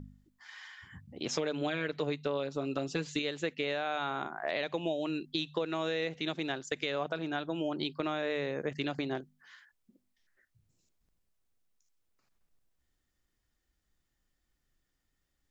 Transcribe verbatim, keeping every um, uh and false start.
y sobre muertos y todo eso. Entonces sí, él se queda, era como un ícono de Destino Final, se quedó hasta el final como un ícono de Destino Final.